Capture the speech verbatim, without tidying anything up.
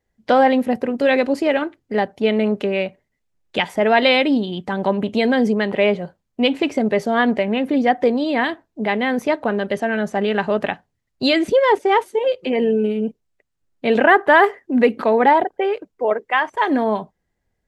toda la infraestructura que pusieron la tienen que, que hacer valer y están compitiendo encima entre ellos. Netflix empezó antes, Netflix ya tenía ganancias cuando empezaron a salir las otras. Y encima se hace el, el rata de cobrarte por casa, no.